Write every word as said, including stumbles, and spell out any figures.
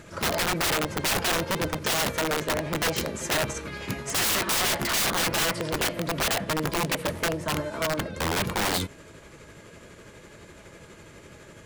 call everybody to check in, people could die from these inhibitions. So it's, it's kind of hard how dancers will get them to get up and do different things on their own.